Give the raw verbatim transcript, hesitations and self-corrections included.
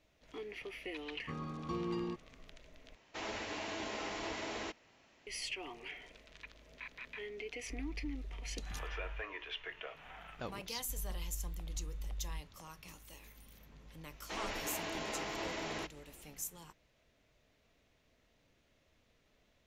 Unfulfilled. Is strong. And it is not an impossible... What's that thing you just picked up? Oh, My oops. guess is that it has something to do with that giant clock out there. And that clock has something to do with opening the door to Fink's lab.